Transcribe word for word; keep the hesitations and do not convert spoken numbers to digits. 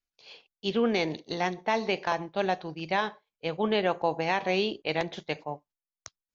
Irunen lantaldeka antolatu dira eguneroko beharrei erantzuteko.